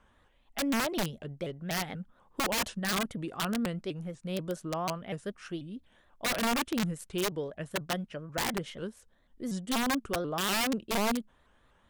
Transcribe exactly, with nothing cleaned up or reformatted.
and many a dead man who ought now to be ornamenting his neighbor's lawn as a tree, or enriching his table as a bunch of radishes, is doomed to a long, ill